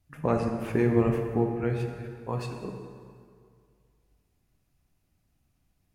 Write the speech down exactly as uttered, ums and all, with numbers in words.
It was in favor of cooperation if possible.